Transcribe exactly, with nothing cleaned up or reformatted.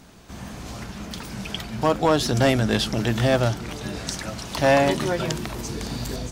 What was the name of this one? Did it have a tag?